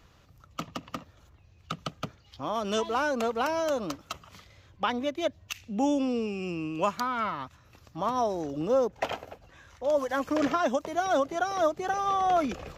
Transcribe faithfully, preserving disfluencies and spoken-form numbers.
Đó, nợpឡើងnợpឡើងបាញ់វាទៀតប៊ូងវ៉ាហាមកងើបអូវាដាំខ្លួនហើយហត់ទៀតហើយហត់ទៀតហើយហត់ទៀតហើយ